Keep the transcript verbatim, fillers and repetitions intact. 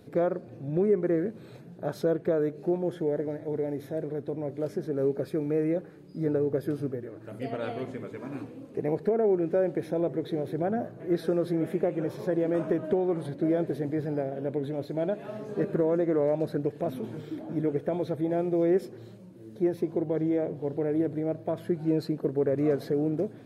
Muy en breve acerca de cómo se va a organizar el retorno a clases en la educación media y en la educación superior. ¿También para la próxima semana? Tenemos toda la voluntad de empezar la próxima semana. Eso no significa que necesariamente todos los estudiantes empiecen la, la próxima semana. Es probable que lo hagamos en dos pasos y lo que estamos afinando es quién se incorporaría, incorporaría el primer paso y quién se incorporaría el segundo.